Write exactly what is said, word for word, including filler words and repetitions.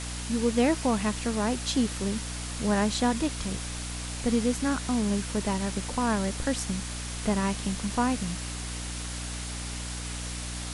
You will therefore have to write chiefly what I shall dictate, but it is not only for that I require a person that I can confide in.